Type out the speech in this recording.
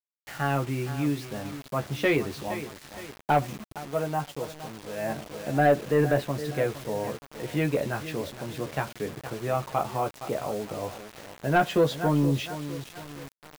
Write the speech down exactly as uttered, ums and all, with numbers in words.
how do you use them? Well, I can show you this one. I've, I've got a natural sponge there, and they're, they're the best ones to go for. If you get a natural sponge, look after it, because they are quite hard to get hold of. A natural sponge